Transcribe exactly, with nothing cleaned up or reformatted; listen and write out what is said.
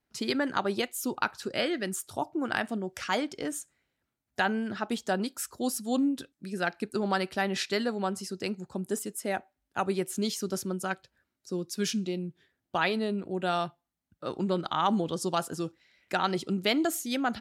Themen, aber jetzt so aktuell, wenn es trocken und einfach nur kalt ist, dann habe ich da nichts groß wund. Wie gesagt, gibt immer mal eine kleine Stelle, wo man sich so denkt, wo kommt das jetzt her? Aber jetzt nicht so, dass man sagt, so zwischen den Beinen oder äh, unter den Armen oder sowas. Also gar nicht. Und wenn das jemand